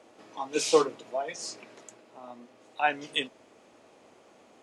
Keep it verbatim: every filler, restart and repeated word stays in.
on this sort of device. Um, I'm in